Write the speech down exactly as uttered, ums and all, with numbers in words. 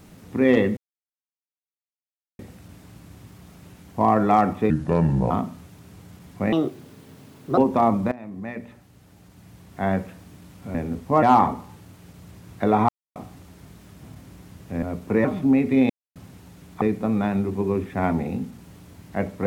prayed for Lord Chaitanya when both of them met at Punjab, Allahabad. Uh, press meeting Chaitanya and Rupa Goswami at